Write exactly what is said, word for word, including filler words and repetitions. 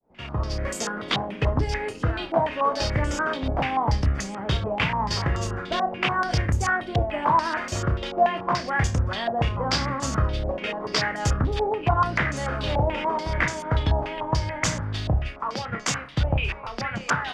Some of the lyrics in the world of the mind, yeah. But now it's time to go. Going forward, where the dawn. Yeah, we gotta move on to the end. I wanna be free. I wanna